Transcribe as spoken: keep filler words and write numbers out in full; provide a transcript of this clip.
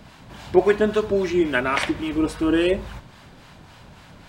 Pokud tento použiju na nástupní prostory,